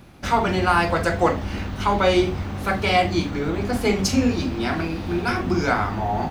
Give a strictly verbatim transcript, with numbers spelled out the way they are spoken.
เข้าไปในไลน์กว่าจะกดเข้าไปสแกนอีกหรือไม่ก็เซ็นชื่ออีกเนี้ยมันมันน่าเบื่อหมอ